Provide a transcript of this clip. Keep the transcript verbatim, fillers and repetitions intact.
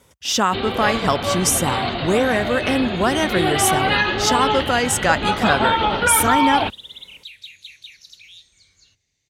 Shopify helps you sell wherever and whatever you're selling. Shopify's got you covered. Sign up